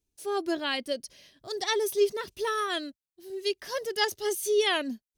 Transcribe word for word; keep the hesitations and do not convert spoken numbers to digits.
vorbereitet und alles lief nach Plan. Wie konnte das passieren?